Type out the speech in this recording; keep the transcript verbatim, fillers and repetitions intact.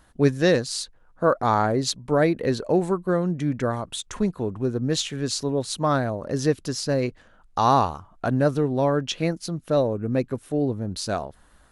With this, her eyes, bright as overgrown dewdrops, twinkled with a mischievous little smile, as if to say, "Ah, another large, handsome fellow to make a fool of himself."